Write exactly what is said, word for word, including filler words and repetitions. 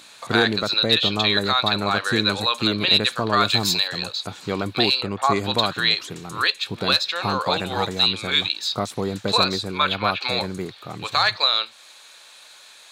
Ryömivät peiton alle ja painoivat silmänsä kiinni edes valoja sammuttamatta, jollen puuttunut siihen vaatimuksillani, kuten hampaiden harjaamisella, kasvojen pesemisellä ja vaatteiden viikkaamisella.